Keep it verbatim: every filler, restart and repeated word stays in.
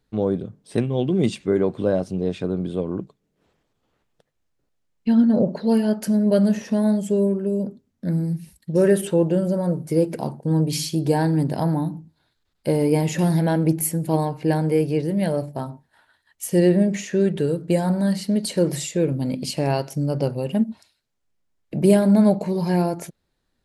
oydu. Senin oldu mu hiç böyle okul hayatında yaşadığın bir zorluk? Yani okul hayatımın bana şu an zorluğu hmm, böyle sorduğun zaman direkt aklıma bir şey gelmedi ama e, yani şu an hemen bitsin falan filan diye girdim ya lafa. Sebebim şuydu, bir yandan şimdi çalışıyorum, hani iş hayatında da varım. Bir yandan okul hayatı.